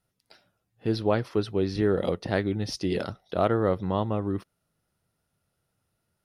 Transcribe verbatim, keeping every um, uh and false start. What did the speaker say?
His wife was Waizira Otagunestiya, daughter of Mama Rufus.